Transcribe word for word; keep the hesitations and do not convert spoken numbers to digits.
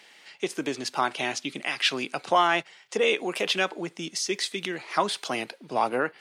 It's the business podcast you can actually apply. Today, we're catching up with the six-figure houseplant blogger,